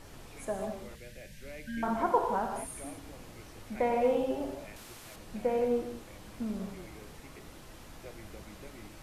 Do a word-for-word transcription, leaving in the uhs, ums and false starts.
So, um, Hufflepuffs, they, they, hmm.